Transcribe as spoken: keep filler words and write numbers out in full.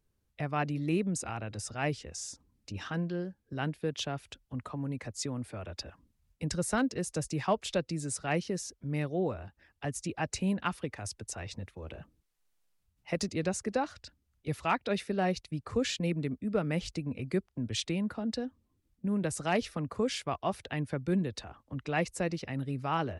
Er war die Lebensader des Reiches, die Handel, Landwirtschaft und Kommunikation förderte. Interessant ist, dass die Hauptstadt dieses Reiches, Meroe, als die Athen Afrikas bezeichnet wurde. Hättet ihr das gedacht? Ihr fragt euch vielleicht, wie Kusch neben dem übermächtigen Ägypten bestehen konnte? Nun, das Reich von Kusch war oft ein Verbündeter und gleichzeitig ein Rivale,